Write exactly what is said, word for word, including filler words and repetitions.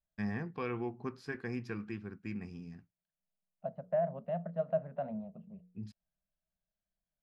हैं, पर वो खुद से कहीं चलती फिरती नहीं है। अच्छा, पैर होते हैं पर चलता फिरता नहीं है कुछ भी।